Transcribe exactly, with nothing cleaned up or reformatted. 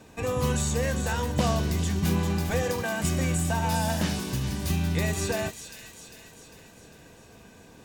Non scenda un po' più giù per una svista che c'è.